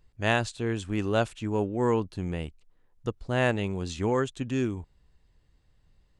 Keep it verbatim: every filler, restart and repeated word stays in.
Masters, we left you a world to make. The planning was yours to do.